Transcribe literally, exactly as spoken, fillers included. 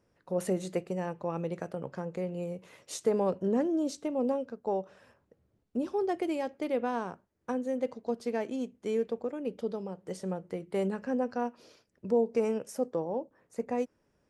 こう政治的なこうアメリカとの関係にしても何にしてもなんかこう日本だけでやってれば安全で心地がいいっていうところにとどまってしまっていて、なかなか冒険外世界